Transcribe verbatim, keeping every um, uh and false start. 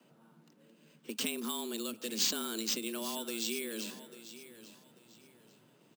He came home, he looked at his son, he said, you know, all these years,